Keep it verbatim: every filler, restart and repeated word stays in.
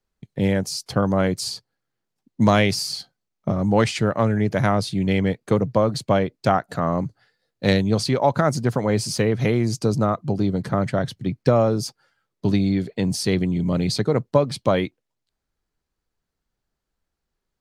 ants, termites, mice, uh, moisture underneath the house, you name it, go to bugs bite dot com and you'll see all kinds of different ways to save. Hayes does not believe in contracts, but he does believe in saving you money. So go to bugs bite